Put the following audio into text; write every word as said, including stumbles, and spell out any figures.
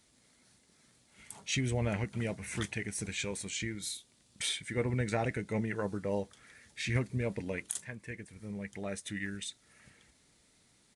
She was one that hooked me up with free tickets to the show. So she was, if you go to an Exotica, go meet Rubber Doll. She hooked me up with like ten tickets within like the last two years.